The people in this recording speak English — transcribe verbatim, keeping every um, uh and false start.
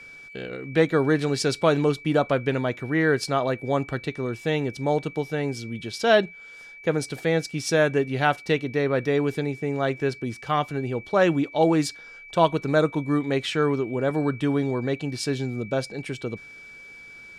Uh, Baker originally says, probably the most beat up I've been in my career. It's not like one particular thing. It's multiple things, as we just said. Kevin Stefanski said that you have to take it day by day with anything like this, but he's confident he'll play. We always talk with the medical group, make sure that whatever we're doing, we're making decisions in the best interest of the